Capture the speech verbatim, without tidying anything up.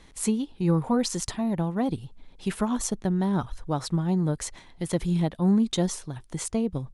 See, your horse is tired already. He froths at the mouth, whilst mine looks as if he had only just left the stable.